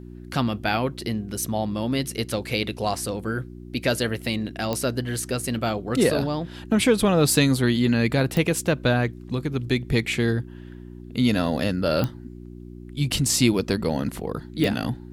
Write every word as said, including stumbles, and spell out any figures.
come about in the small moments, it's okay to gloss over because everything else that they're discussing about works yeah. so well. I'm sure it's one of those things where, you know, you got to take a step back, look at the big picture, you know, and uh, you can see what they're going for, yeah. you know.